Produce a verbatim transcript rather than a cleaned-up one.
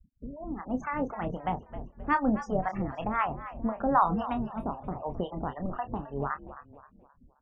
ไม่ใช่หมายถึงแบบถ้ามึงเคลียร์ปัญหาไม่ได้มึงก็รอให้แม่งทั้งสองฝ่ายโอเคกันก่อนแล้วมึงค่อยแต่งดีวะ